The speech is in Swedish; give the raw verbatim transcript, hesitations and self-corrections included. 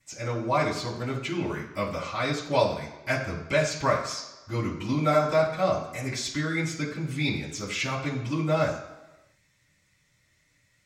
and a wide assortment of jewelry of the highest quality at the best price. Go to Blue Nile dot com and experience the convenience of shopping Blue Nile.